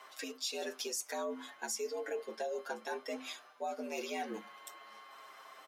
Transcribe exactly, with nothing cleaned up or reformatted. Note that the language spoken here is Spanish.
Fischer-Dieskau ha sido un reputado cantante wagneriano.